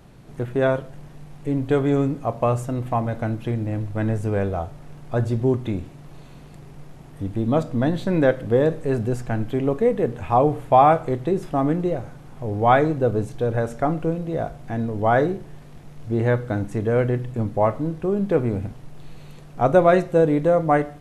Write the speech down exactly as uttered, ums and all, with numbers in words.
If we are interviewing a person from a country named Venezuela or Djibouti, we must mention that where is this country located, how far it is from India, why the visitor has come to India, and why we have considered it important to interview him. Otherwise, the reader might